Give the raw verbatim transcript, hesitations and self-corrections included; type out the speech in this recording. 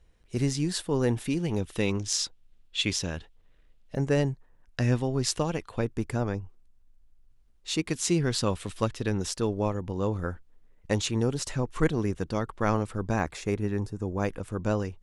"It is useful in feeling of things," she said, "and then I have always thought it quite becoming." She could see herself reflected in the still water below her, and she noticed how prettily the dark brown of her back shaded into the white of her belly.